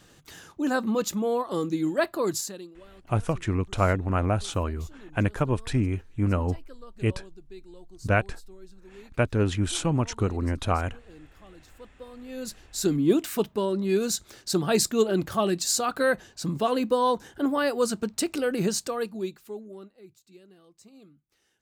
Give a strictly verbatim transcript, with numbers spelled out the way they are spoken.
We'll have much more on the record-setting... I thought you looked tired when I last saw you, and a cup of tea, you know, it... That... That does you so much good when you're tired. News, some youth football news, some high school and college soccer, some volleyball, and why it was a particularly historic week for one H D N L team.